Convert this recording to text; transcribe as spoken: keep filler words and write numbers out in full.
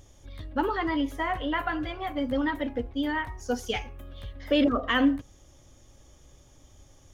Vamos a analizar la pandemia desde una perspectiva social. Pero antes